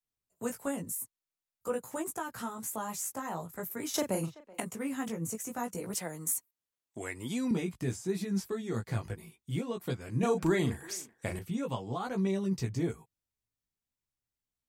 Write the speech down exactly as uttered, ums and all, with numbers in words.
with Quince. Go to quince.com slash style for free shipping and three sixty-five day returns. When you make decisions for your company, you look for the no-brainers. And if you have a lot of mailing to do,